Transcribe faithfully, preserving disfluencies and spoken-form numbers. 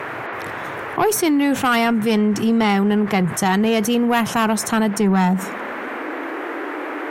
Oes unrhyw rhai am fynd i mewn yn gyntaf neu ydy'n well aros tan y diwedd?